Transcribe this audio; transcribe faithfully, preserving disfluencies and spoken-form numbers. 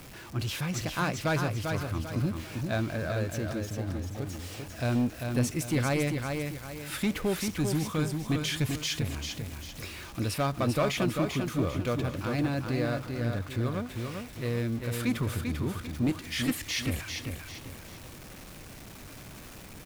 Und ich weiß ja, ah, ich weiß auch, wie ich drauf komme. Mhm. Ähm, äh, aber erzähl ich das kurz. Ähm, das ist die Reihe Friedhofsbesuche mit Schriftstellern. Und das war beim Deutschlandfunk Kultur. Und dort hat einer der Redakteure ähm, Friedhofe besucht mit Schriftstellern.